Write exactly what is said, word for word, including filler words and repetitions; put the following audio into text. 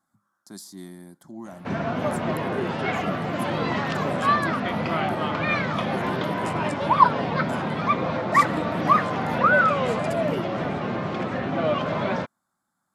这些突然